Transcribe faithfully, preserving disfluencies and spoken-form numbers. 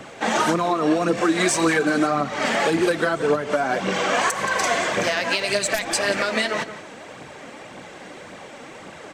went on and won it pretty easily, and then uh, they, they grabbed it right back. Yeah, again, it goes back to momentum.